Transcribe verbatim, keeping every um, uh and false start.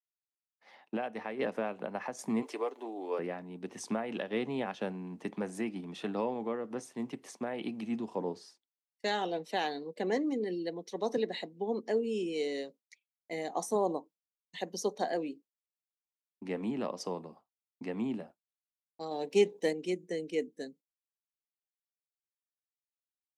لا دي حقيقة فعلا، انا حاسس ان انتي برضو يعني بتسمعي الاغاني عشان تتمزجي، مش اللي هو مجرد بس ان انتي بتسمعي ايه الجديد وخلاص. فعلا فعلا، وكمان من المطربات اللي بحبهم قوي آه، أصالة. بحب صوتها قوي. جميلة أصالة، جميلة. اه، جدا جدا جدا.